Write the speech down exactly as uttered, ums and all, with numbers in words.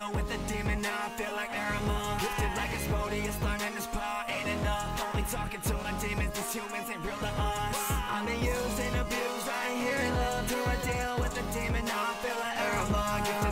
With the demon now, I feel like Aramon. Gifted like Asmodeus, learning this power ain't enough. Only talking to my demons, these humans ain't real to us. I'm been used and abused, I ain't hearing love. Do I deal with the demon now, I feel like Aramon. Gifted